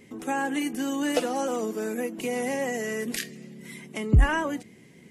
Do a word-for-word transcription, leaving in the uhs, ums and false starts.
Probably do it all over again. And now it